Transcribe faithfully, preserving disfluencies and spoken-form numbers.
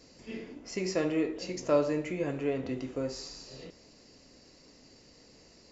six hundred six thousand three hundred and twenty First